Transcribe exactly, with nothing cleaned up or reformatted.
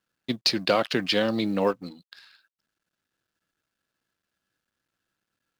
To Doctor Jeremy Norton.